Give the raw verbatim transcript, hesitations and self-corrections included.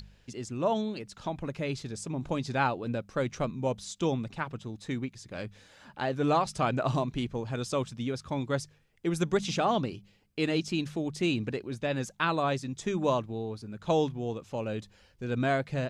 is long, it's complicated, as someone pointed out when the pro-Trump mob stormed the Capitol two weeks ago. Uh, the last time that armed people had assaulted the U S Congress, it was the British Army in eighteen fourteen, but it was then as allies in two world wars and the Cold War that followed that America